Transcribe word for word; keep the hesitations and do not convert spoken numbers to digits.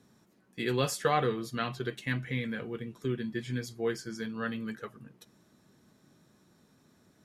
The Ilustrados mounted a campaign that would include indigenous voices in running the government.